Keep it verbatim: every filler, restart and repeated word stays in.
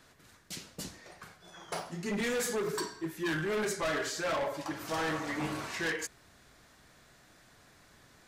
You can do this with, if you're doing this by yourself, you can find unique tricks.